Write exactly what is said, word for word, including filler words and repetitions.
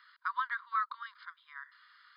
I wonder who are going from here.